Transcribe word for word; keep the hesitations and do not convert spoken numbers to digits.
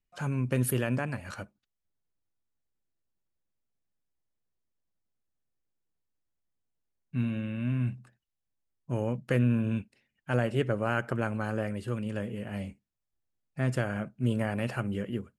ทำเป็นฟรีแลนซ์ด้านไหนอะครับอืมโอ้เป็นอะไรที่แบบว่ากำลังมาแรงในช่วงนี้เลย เอ ไอ น่าจะมีงานให้ทำเยอะอยู่